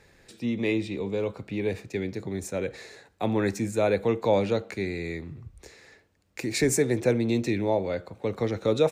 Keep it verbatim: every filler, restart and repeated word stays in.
questi mesi, ovvero capire effettivamente come iniziare a monetizzare qualcosa che, che senza inventarmi niente di nuovo, ecco, qualcosa che ho già